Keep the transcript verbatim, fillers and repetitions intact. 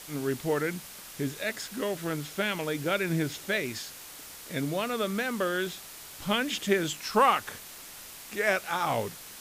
reported his ex-girlfriend's family got in his face, and one of the members punched his truck. Get out.